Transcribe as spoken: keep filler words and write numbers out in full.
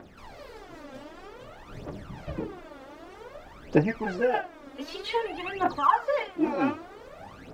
The heck was that? Is he trying to get in the closet? Mm-mm.